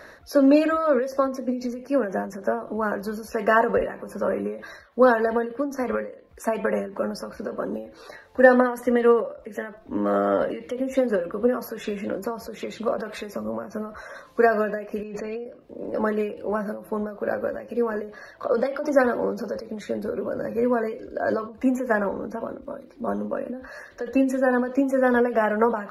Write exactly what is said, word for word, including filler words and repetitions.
सो मेरो रेस्पोन्सिबिलिटी चाहिँ के हुन जान्छ त उहाँहरू जो जसलाई गाह्रो भइरहेको छ त अहिले उहाँहरूलाई मैले कुन साइडबाट साइडबाट हेल्प गर्न सक्छु त भन्ने कुरामा अस्ति मेरो एकजना यो टेक्निसियन्सहरूको पनि एसोसिएसन हुन्छ एसोसिएसनको अध्यक्षसँग उहाँसँग कुरा गर्दाखेरि चाहिँ मैले उहाँसँग फोनमा कुरा गर्दाखेरि उहाँले दाइ कतिजना हुनुहुन्छ त टेक्निसियन्सहरू भन्दाखेरि उहाँले लगभग तीन सयजना हुनुहुन्छ भन्नुभयो भन्नुभयो होइन तर तीन सयजनामा तीन सयजनालाई गाह्रो नभएको